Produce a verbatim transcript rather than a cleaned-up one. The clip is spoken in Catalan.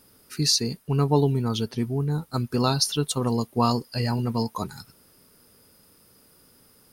Edifici una voluminosa tribuna amb pilastres sobre la qual hi ha una balconada.